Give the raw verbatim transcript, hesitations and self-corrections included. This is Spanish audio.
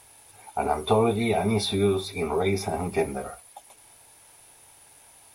An anthology and issues in race and gender.